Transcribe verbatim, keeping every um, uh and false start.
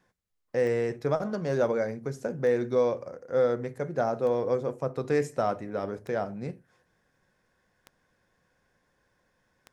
E trovandomi a lavorare in questo albergo, eh, mi è capitato, ho ho fatto tre stati là per tre anni.